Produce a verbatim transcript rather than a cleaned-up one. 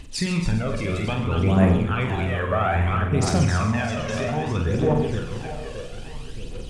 Seeing Pinocchio's bundle lying idly nearby, they somehow managed to hold it.